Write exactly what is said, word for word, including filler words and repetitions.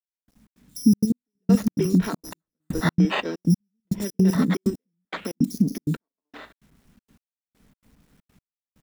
Just being part of the association and having a team can be powerful.